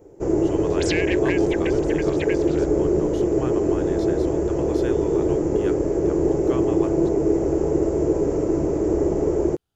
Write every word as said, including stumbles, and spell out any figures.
Suomalaisen avokaadotuotantoyritys on noussut maailmanmaineeseen soittamalla sellolla nokkia ja muokkaamalla